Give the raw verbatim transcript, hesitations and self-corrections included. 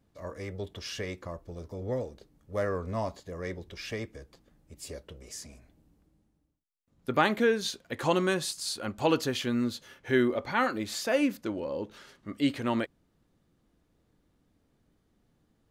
are able to shake our political world. Whether or not they're able to shape it, it's yet to be seen. The bankers, economists, and politicians who apparently saved the world from economic